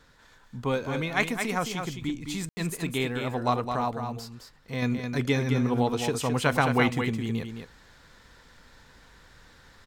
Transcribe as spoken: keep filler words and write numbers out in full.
But, but I mean, I can I see how she how could she be. She's the instigator, instigator of a lot of, of problems, problems. And, and again, again, in the middle of all the shitstorm, which I found way too convenient. convenient.